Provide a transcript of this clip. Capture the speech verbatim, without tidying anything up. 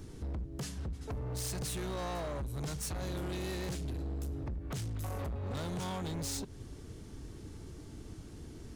Set you off on a tirade. My mornings